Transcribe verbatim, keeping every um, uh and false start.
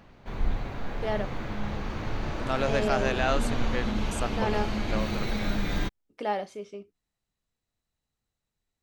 Claro. No los dejas de Eh, lado, sino que pasás no, por no. lo otro. Claro, sí, sí.